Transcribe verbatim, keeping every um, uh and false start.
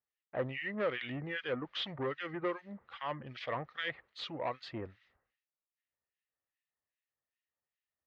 Eine jüngere Linie der Luxemburger wiederum kam in Frankreich zu Ansehen.